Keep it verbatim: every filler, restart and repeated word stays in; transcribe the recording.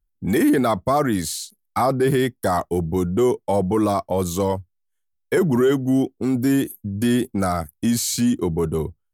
N'ihi na Paris adịghị ka obodo ọbụla ọzọ, egwuregwu ndị dị n'isi obodo